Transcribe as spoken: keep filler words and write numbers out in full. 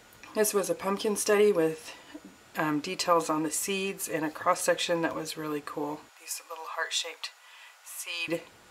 This was a pumpkin study with um, details on the seeds and a cross section that was really cool. These little heart-shaped seed